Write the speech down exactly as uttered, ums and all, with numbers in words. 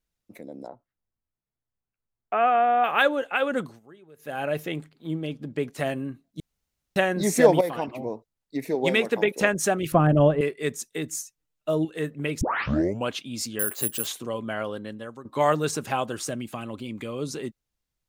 for them, though. Uh, I would I would agree with that. I think you make the Big Ten. Ten you feel way comfortable. You feel way you make the Big Ten semifinal. It, it's it's a, it makes it much easier to just throw Maryland in there, regardless of how their semifinal game goes. It